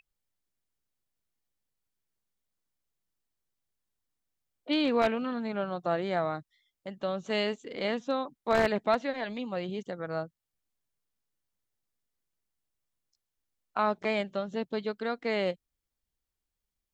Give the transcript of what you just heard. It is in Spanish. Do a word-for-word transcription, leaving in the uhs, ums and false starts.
Sí, igual uno no ni lo notaría, va. Entonces, eso, pues el espacio es el mismo, dijiste, ¿verdad? Ah, ok, entonces, pues yo creo que